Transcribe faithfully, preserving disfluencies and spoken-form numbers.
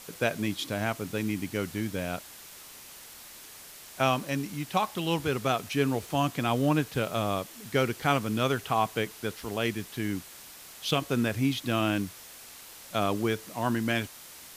that that needs to happen, they need to go do that. Um, and you talked a little bit about General Funk, and I wanted to uh, go to kind of another topic that's related to something that he's done uh, with Army Management